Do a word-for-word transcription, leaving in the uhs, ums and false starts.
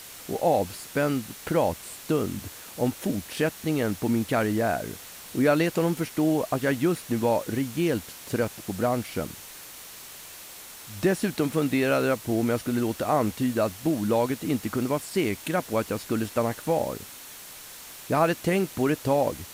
och avspänd pratstund om fortsättningen på min karriär, och jag lät honom förstå att jag just nu var rejält trött på branschen. Dessutom funderade jag på om jag skulle låta antyda att bolaget inte kunde vara säkra på att jag skulle stanna kvar. Jag hade tänkt på det ett tag,